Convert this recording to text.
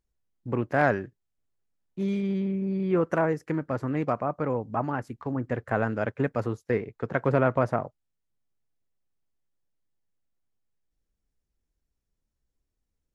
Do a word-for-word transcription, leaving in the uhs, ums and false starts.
brutal. Y otra vez que me pasó a mi papá, pero vamos así como intercalando. A ver qué le pasó a usted. ¿Qué otra cosa le ha pasado?